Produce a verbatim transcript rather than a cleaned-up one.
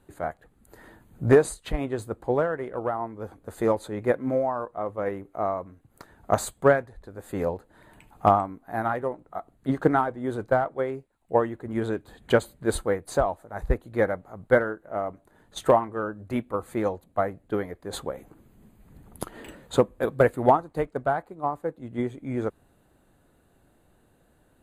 effect. This changes the polarity around the, the field, so you get more of a, um, a spread to the field. Um, and I don't, uh, you can either use it that way or you can use it just this way itself. And I think you get a, a better, um, stronger, deeper field by doing it this way. So, but if you want to take the backing off it, you use, you use a